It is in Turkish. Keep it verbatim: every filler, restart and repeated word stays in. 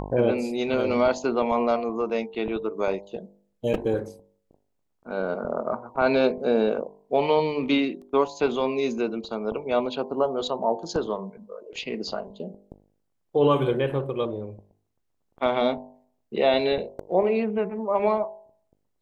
Sizin Evet. yine Evet. üniversite zamanlarınıza denk geliyordur belki. Evet. Evet. Ee, hani e, onun bir dört sezonunu izledim sanırım. Yanlış hatırlamıyorsam altı sezon muydu? Öyle bir şeydi sanki. Olabilir. Net hatırlamıyorum. Hı hı. Yani onu izledim ama